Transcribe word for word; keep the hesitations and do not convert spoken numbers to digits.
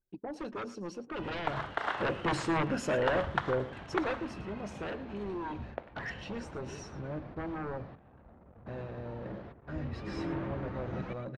E com certeza, se você pegar é, pessoas dessa época, você vai conseguir uma série de artistas, né, como... É... Ai, esqueci o nome agora daquela,